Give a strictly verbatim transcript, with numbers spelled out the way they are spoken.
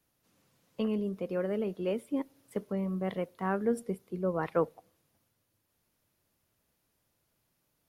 En el interior de la iglesia se pueden ver retablos de estilo barroco.